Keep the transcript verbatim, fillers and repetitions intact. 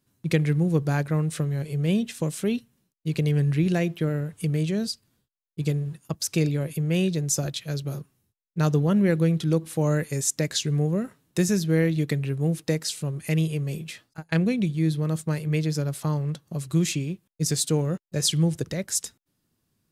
You can remove a background from your image for free. You can even relight your images. You can upscale your image and such as well. Now the one we are going to look for is text remover. This is where you can remove text from any image. I'm going to use one of my images that I found of Gucci. It's a store. Let's remove the text.